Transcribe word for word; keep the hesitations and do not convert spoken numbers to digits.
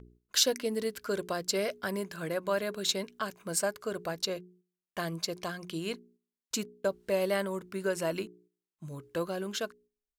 लक्ष केंद्रीत करपाचे आनी धडे बरे भशेन आत्मसात करपाचे तांचे तांकीर चित्त पेल्यान ओडपी गजाली मोडटो घालूंक शकतात.